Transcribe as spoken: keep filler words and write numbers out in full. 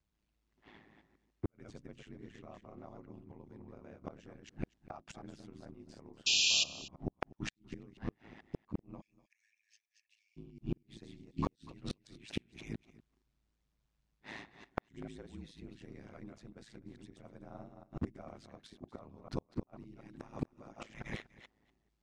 Velice pečlivě šlápal na horní polovinu levé važe a přenesl na ní celou svou váhu. Užil nohy, se jí rozpříštěl. Když se zjistil, že je hranice bezchybně připravená, vytáhl z kapsy kalhota a jí hnal váže.